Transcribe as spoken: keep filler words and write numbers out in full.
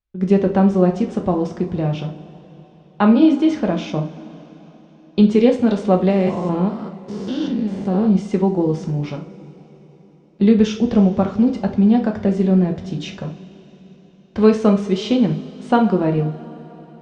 Где-то там золотится полоской пляжа. А мне и здесь хорошо. Интересно, расслабляет в салоне с всего голос мужа. Любишь утром упорхнуть от меня, как та зеленая птичка. Твой сон священен, сам говорил.